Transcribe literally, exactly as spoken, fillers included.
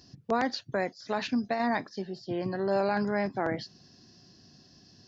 Widespread slash and burn activity in the lowland rainforest.